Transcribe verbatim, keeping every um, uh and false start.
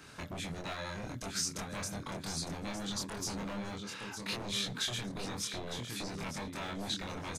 jak mi się wydaje, ta wizyta własnych kontuzji. No wiemy, że sport zawodowy, kiedyś Krzysiek Buzowski, fizjoterapeuta, mieszka na